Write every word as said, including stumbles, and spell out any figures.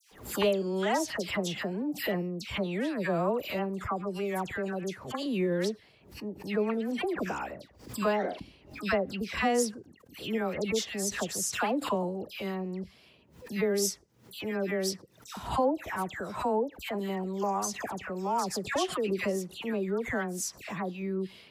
gain less attention than ten years ago, and probably after another twenty years, they won't even think about it. But, but because, you know, addiction is such a cycle, and there's, you know, there's hope after hope, and then loss after loss, especially because, you know, your parents had you